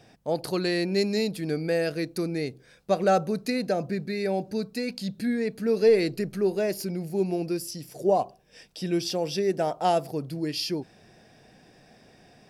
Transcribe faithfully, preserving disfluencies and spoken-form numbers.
Entre les nénés d'une mère étonnée par la beauté d'un bébé empoté qui pue et pleurait et déplorait ce nouveau monde si froid qui le changeait d'un havre doux et chaud.